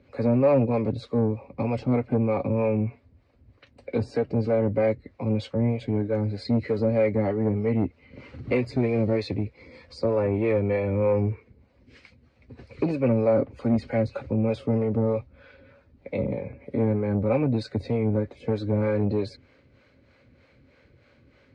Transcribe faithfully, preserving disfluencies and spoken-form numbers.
Because I know I'm going back to school. I'm going to try to put my um acceptance letter back on the screen so you guys can see, because I had got readmitted into the university. So, like, yeah, man, um, it's been a lot for these past couple months for me, bro. And, yeah, man, but I'm going to just continue, like, to trust God and just